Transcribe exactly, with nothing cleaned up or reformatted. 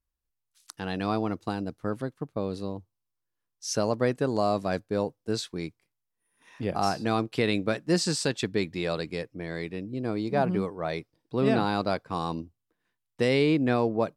And I know I want to plan the perfect proposal, celebrate the love I've built this week. Yes. Uh, no, I'm kidding. But this is such a big deal to get married. And, you know, you got to mm-hmm. do it right. Blue Nile dot com. They know what